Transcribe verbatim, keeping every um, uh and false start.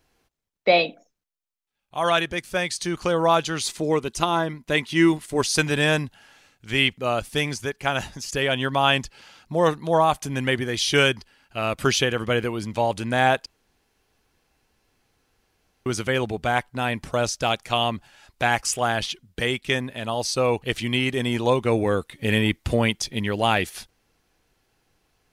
Thanks. All righty. Big thanks to Claire Rogers for the time. Thank you for sending in the uh, things that kind of stay on your mind more more often than maybe they should. Uh, appreciate everybody that was involved in that. It was available back nine press dot com backslash bacon. And also, if you need any logo work at any point in your life,